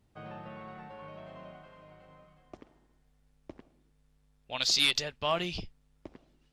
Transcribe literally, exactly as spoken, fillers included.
Want to see a dead body?